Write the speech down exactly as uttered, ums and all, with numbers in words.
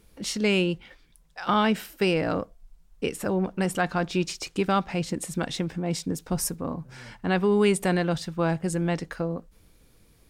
Actually, I feel it's almost like our duty to give our patients as much information as possible. Mm. And I've always done a lot of work as a medical